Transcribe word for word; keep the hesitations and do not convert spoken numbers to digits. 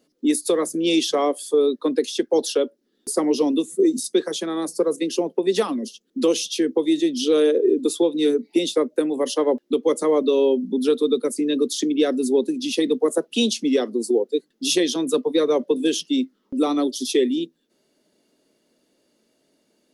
jest coraz mniejsza w kontekście potrzeb samorządów i spycha się na nas coraz większą odpowiedzialność. Dość powiedzieć, że dosłownie pięć lat temu Warszawa dopłacała do budżetu edukacyjnego trzy miliardy złotych, dzisiaj dopłaca pięć miliardów złotych. Dzisiaj rząd zapowiada podwyżki dla nauczycieli.